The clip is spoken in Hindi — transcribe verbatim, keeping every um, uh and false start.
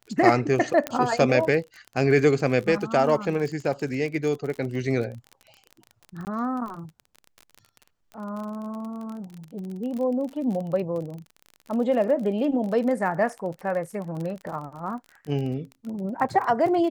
स्थान थे उस हाँ, उस आई समय नो। पे, अंग्रेजों के समय पे। तो चारों ऑप्शन हाँ मैंने इसी हिसाब से दिए हैं कि जो थोड़े कंफ्यूजिंग रहे। हाँ। आ, दिल्ली बोलूं कि मुंबई बोलूं? अब मुझे लग रहा है दिल्ली मुंबई में ज्यादा स्कोप था वैसे होने का। हम्म। हम्म, अच्छा, अगर मैं ये